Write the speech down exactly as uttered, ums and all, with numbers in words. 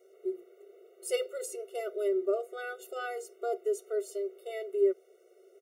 Same person can't win both Loungeflies, but this person can be a